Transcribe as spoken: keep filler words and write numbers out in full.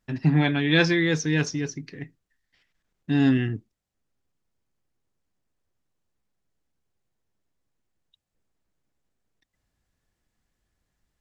Bueno, yo ya soy, ya soy así, así que... mm,